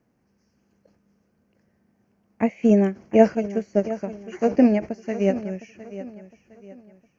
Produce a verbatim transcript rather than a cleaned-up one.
афина я хочу секса что ты мне посоветуешь